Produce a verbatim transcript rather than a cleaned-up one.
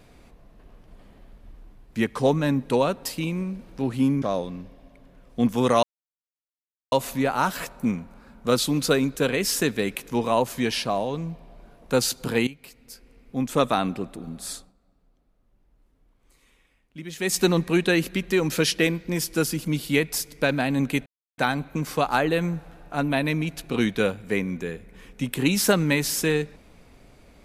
Wir kommen dorthin, wohin wir schauen und worauf wir achten, was unser Interesse weckt, worauf wir schauen, das prägt und verwandelt uns. Liebe Schwestern und Brüder, ich bitte um Verständnis, dass ich mich jetzt bei meinen Gedanken vor allem an meine Mitbrüder wende. Die Grisamesse